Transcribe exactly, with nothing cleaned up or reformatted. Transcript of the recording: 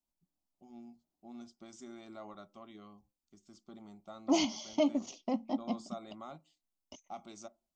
un, una especie de laboratorio que esté experimentando y de repente todo sale mal, a pesar